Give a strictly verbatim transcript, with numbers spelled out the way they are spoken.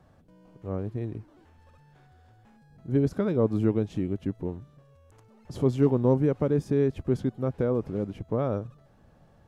Agora entendi. Viu? Isso que é legal do jogo antigo, tipo... Se fosse jogo novo ia aparecer, tipo, escrito na tela, tá ligado? Tipo, ah...